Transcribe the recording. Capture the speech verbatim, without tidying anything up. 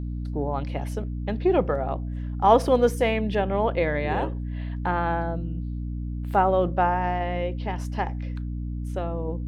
School on Cassam and Peterborough, also in the same general area, yeah. um, followed by Cass Tech. So